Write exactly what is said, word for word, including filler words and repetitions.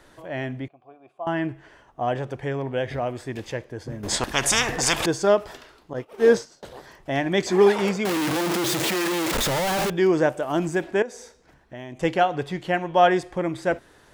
and be completely fine. Uh, I just have to pay a little bit extra, obviously, to check this in. So that's it. Zip this up like this, and it makes it really easy when you're going through security. So all I have to do is I have to unzip this and take out the two camera bodies, put them separate.